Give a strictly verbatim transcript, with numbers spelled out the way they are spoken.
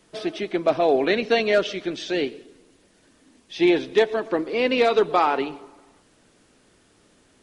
that you can behold, anything else you can see. She is different from any other body